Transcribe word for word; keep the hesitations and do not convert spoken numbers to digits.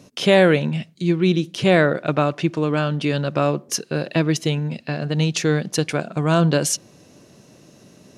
caring, you really care about people around you and about uh, everything, uh, the nature, et cetera around us.